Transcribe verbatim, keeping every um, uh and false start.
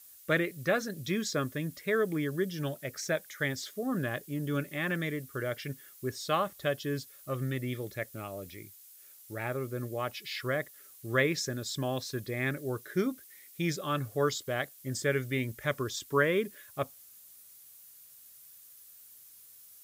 but it doesn't do something terribly original except transform that into an animated production with soft touches of medieval technology. Rather than watch Shrek race in a small sedan or coupe, he's on horseback. Instead of being pepper sprayed, a